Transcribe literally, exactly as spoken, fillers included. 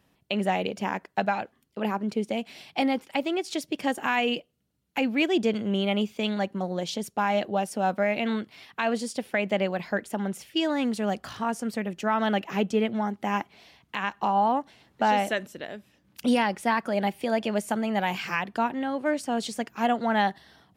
anxiety attack about what happened Tuesday. And it's, I think it's just because I, I really didn't mean anything like malicious by it whatsoever. And I was just afraid that it would hurt someone's feelings or like cause some sort of drama. And like, I didn't want that at all. But it's just sensitive. Yeah, exactly. And I feel like it was something that I had gotten over. So I was just like, I don't want to